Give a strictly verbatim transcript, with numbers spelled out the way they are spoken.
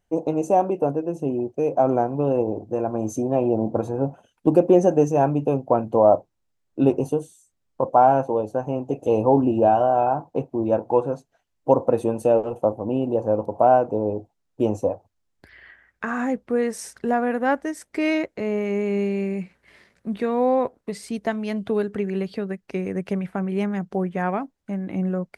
En en ese ámbito, antes de seguirte hablando de, de la medicina y de mi proceso, ¿tú qué piensas de ese ámbito en cuanto a le- esos papás o esa gente que es obligada a estudiar cosas por presión, sea de la familia, sea de los papás, de quien sea? Ay, pues la verdad es que eh, yo pues sí también tuve el privilegio de que, de que mi familia me apoyaba en, en lo